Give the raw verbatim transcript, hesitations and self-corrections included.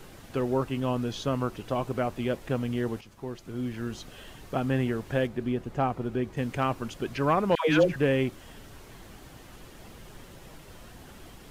they're working on this summer to talk about the upcoming year, which, of course, the Hoosiers, by many, are pegged to be at the top of the Big Ten Conference. But Geronimo yesterday